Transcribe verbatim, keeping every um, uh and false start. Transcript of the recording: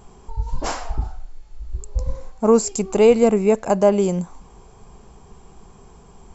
русский трейлер век адалин